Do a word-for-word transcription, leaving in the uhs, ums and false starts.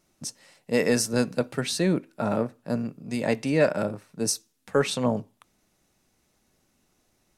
is the, the pursuit of and the idea of this personal